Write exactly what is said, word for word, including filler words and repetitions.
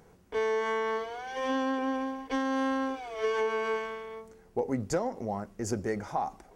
What we don't want is a big hop.